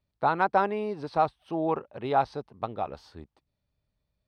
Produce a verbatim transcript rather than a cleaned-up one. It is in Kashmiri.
تانا تانی زٕساس ژور رِیاست بنگالس سۭتۍ۔